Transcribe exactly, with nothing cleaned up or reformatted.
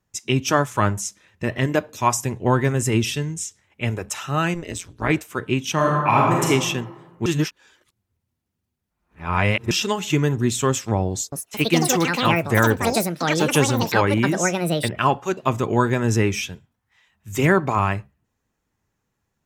H R fronts that end up costing organizations, and the time is right for H R augmentation, which is additional human resource roles take into account variables such as employees and output of the organization, thereby